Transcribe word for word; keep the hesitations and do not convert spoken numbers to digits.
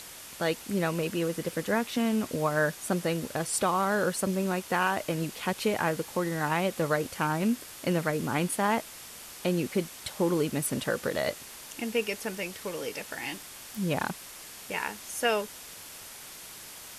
like, you know, maybe it was a different direction or something, a star or something like that, and you catch it out of the corner of your eye at the right time, in the right mindset, and you could totally misinterpret it. And think it's something totally different. Yeah. Yeah. So